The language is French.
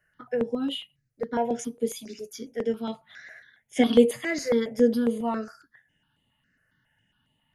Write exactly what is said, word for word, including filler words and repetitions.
heureux de ne pas avoir cette possibilité, de devoir faire les trajets, de devoir